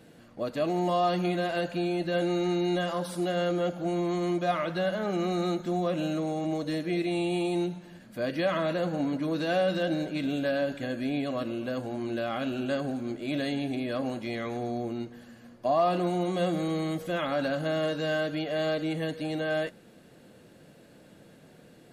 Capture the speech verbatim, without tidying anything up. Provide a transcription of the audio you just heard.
وتالله لأكيدن أصنامكم بعد أن تولوا مدبرين فجعلهم جذاذا إلا كبيرا لهم لعلهم إليه يرجعون قالوا من فعل هذا بآلهتنا